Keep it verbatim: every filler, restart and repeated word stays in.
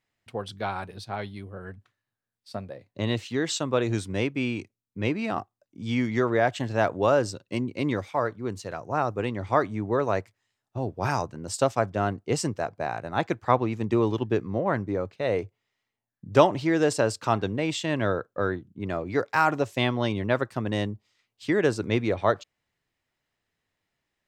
towards God is how you heard Sunday. And if you're somebody who's maybe maybe uh, you your reaction to that was in in your heart, you wouldn't say it out loud, but in your heart you were like, "Oh wow, then the stuff I've done isn't that bad, and I could probably even do a little bit more and be okay." Don't hear this as condemnation or or you know you're out of the family and you're never coming in. Hear it as maybe a heart